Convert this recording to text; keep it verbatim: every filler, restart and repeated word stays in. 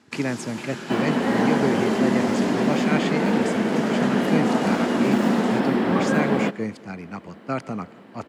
kilencvenkettő egy, jövő hét legyen az olvasásé, egészen pontosan a könyvtáraké, mert hogy országos könyvtári napot tartanak a